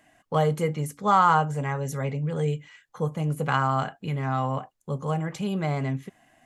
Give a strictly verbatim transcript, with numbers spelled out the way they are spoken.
well, I did these blogs and I was writing really cool things about, you know, local entertainment and food